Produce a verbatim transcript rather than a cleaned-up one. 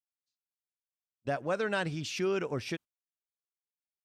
that whether or not he should or should